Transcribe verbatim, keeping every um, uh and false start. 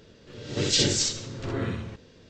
which is free.